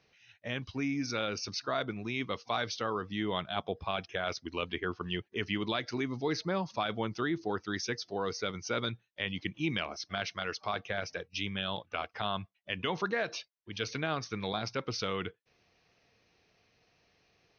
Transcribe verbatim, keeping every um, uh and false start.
And please uh, subscribe and leave a five-star review on Apple Podcasts. We'd love to hear from you. If you would like to leave a voicemail, five one three, four three six, four oh seven seven. And you can email us, mash matters podcast at gmail dot com. And don't forget, we just announced in the last episode,